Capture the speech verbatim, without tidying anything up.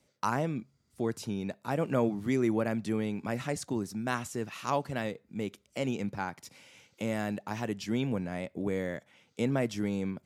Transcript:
I'm fourteen. I don't know really what I'm doing. My high school is massive. How can I make any impact? And I had a dream one night where in my dream,